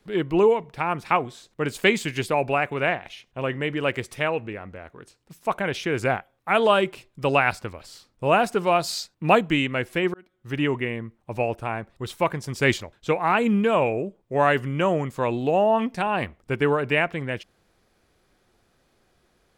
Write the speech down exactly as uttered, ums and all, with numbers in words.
It blew up Tom's house, but his face was just all black with ash. And like maybe like his tail would be on backwards. The fuck kind of shit is that? I like The Last of Us. The Last of Us might be my favorite video game of all time. It was fucking sensational. So I know, or I've known for a long time, that they were adapting that shit.